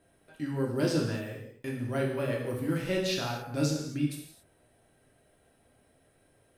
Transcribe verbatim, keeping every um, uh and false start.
your resume in the right way, or if your headshot doesn't meet